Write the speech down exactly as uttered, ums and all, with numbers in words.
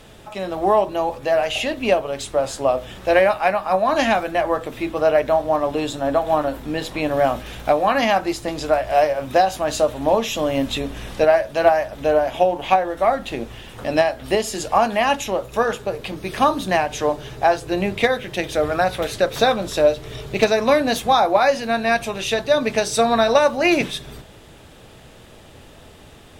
in the world know that I should be able to express love, that I don't, I don't I want to have a network of people that I don't want to lose and I don't want to miss being around. I want to have these things that I, I invest myself emotionally into, that I that I that I hold high regard to, and that this is unnatural at first, but it can, becomes natural as the new character takes over. And that's why step seven says, because I learned this. Why? Why is it unnatural to shut down? Because someone I love leaves.